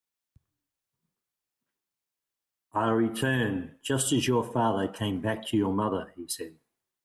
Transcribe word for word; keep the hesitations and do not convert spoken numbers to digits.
"I returned just as your father came back to your mother," he said.